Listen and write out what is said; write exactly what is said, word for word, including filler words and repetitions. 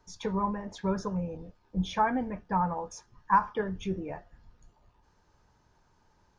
to romance Rosaleen in Sharman Macdonald's "After Juliet".